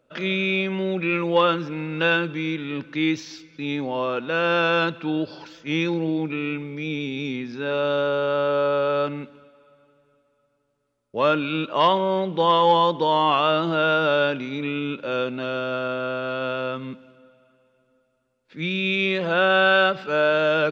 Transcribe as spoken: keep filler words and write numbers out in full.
أقيموا الوزن بالقسط ولا تخسروا الميزان والأرض وضعها للأنام فيها فاكهة